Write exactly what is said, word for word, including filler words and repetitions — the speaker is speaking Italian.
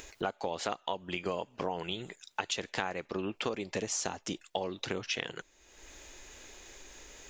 La cosa obbligò Browning a cercare produttori interessati oltreoceano.